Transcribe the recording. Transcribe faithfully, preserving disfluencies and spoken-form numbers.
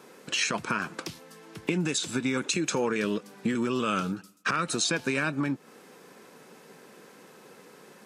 Shop app. In this video tutorial, you will learn how to set the admin